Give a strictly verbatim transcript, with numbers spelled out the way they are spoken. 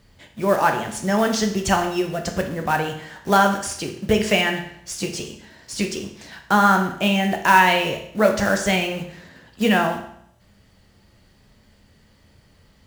your audience. No one should be telling you what to put in your body. Love, Stu. Big fan, Stu T. Stu T. Um, and I wrote to her saying, you know,